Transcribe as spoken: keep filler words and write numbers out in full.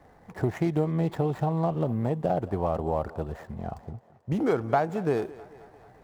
Köşeyi dönmeye çalışanlarla ne derdi var bu arkadaşın ya? Bilmiyorum, bence de